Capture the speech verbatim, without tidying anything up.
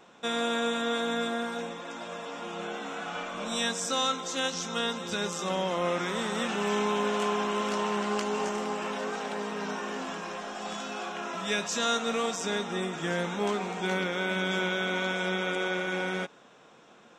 یه سال چشم انتظاری بود، یه چند روز دیگه مونده.